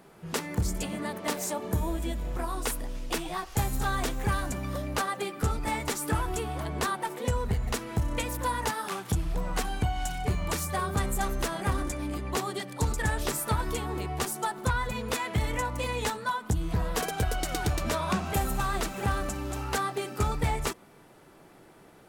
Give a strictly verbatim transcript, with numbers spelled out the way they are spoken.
Пусть иногда все будет просто, и опять по экрану побегут эти строки. Она так любит петь караоке. И пусть вставать завтра рано, и будет утро жестоким, и пусть в подвале не берет ее ноги. Но опять по экрану побегут эти...